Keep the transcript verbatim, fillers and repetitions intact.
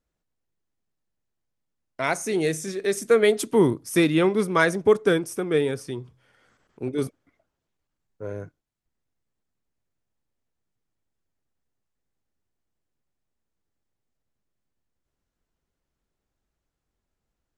Ah, sim, esse, esse também, tipo, seria um dos mais importantes também, assim. Um dos. É.